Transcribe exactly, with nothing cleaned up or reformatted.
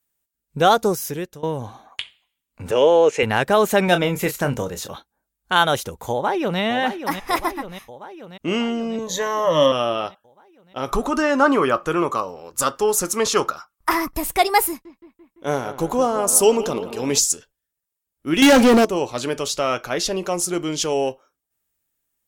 だとすると、どうせ中尾さんが面接担当でしょ。あの人怖いよね。怖いよね。怖いよね。怖いよね。うーん、じゃあ、あ、ここで何をやってるのかをざっと説明しようか。あ、助かります。あ、ここは総務課の業務室。売上などをはじめとした会社に関する文書を